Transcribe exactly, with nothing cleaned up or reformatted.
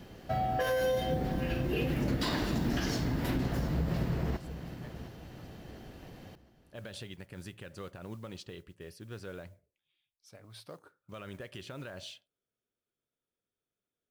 Ebben segít nekem Zickert Zoltán, urbanista építész. Üdvözöllek! Szervusztok! Valamint Ekés András.